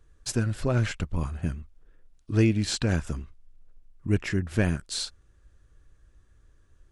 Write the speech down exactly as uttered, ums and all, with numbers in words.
then flashed upon him. Lady Statham, Richard Vance.